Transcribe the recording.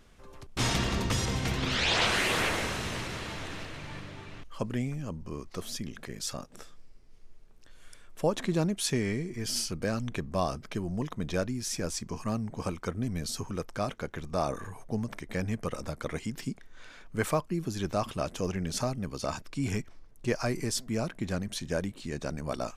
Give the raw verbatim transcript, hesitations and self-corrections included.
खबरें अब तफसील के साथ। फौज की जानिब से इस बयान के बाद कि वो मुल्क में जारी सियासी बहरान को हल करने में सहूलतकार का किरदार हुकूमत के कहने पर अदा कर रही थी, वफाकी वज़ीर दाखिला चौधरी निसार ने वजाहत की है कि आई एस पी आर की जानिब से जारी किया जाने वाला